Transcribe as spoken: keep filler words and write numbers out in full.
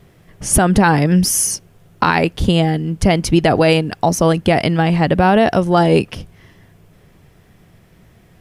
sometimes I can tend to be that way and also like get in my head about it of like,